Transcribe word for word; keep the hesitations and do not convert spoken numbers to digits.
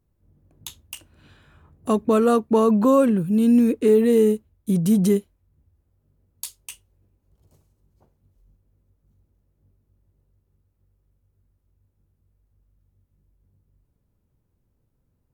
Ọ̀pọ̀lọpọ̀ góòlù nínú eré ìdíje.